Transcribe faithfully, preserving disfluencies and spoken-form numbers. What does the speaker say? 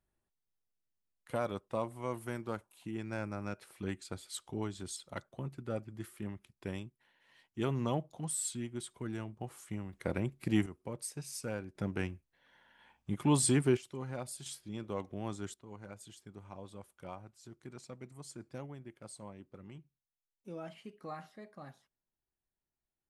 Cara, eu tava vendo aqui, né, na Netflix essas coisas, a quantidade de filme que tem, e eu não consigo escolher um bom filme, cara. É incrível. Pode ser série também. Inclusive, eu estou reassistindo algumas, eu estou reassistindo House of Cards. Eu queria saber de você, tem alguma indicação aí pra mim? Eu acho que clássico é clássico.